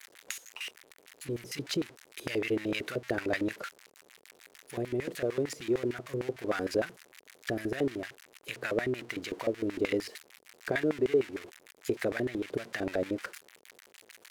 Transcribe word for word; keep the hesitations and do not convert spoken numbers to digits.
Ensikye eyabiire neeyetwa Tanganyika. Owanyohya rw'ensi yoona orw'okubanza, Tanzania ekaba neetegyekwa Bungereza kandi omu biro ebyo ekaba neeyetwa Tanganyika.